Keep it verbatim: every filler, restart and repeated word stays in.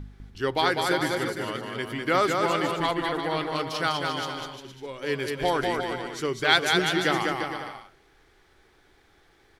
Joe Biden, Joe Biden said he's going to run, and if he does run, he's probably going to run unchallenged in his party. So that's who you got.